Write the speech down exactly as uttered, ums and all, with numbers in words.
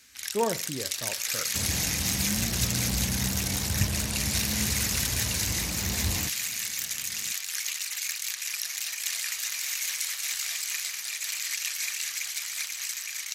Dorothea felt hurt.